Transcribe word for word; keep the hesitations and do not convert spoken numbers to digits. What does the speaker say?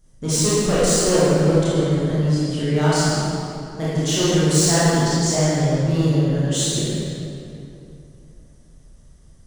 They stood quite still and looked at him with uneasy curiosity, like the children of savages examining a being of another sphere.